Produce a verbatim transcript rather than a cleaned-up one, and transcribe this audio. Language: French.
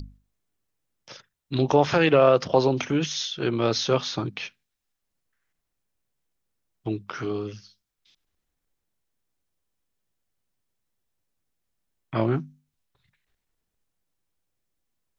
Mon grand frère, il a trois ans de plus et ma sœur cinq. Donc, euh, ah ouais?